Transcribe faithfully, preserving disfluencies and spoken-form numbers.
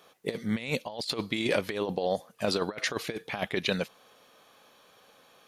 It may also be available as a retrofit package in the future.